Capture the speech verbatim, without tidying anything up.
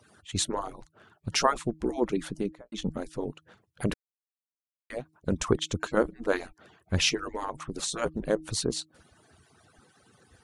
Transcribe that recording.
She smiled, a trifle broadly for the occasion, I thought, and and twitched a curtain there, as she remarked with a certain emphasis,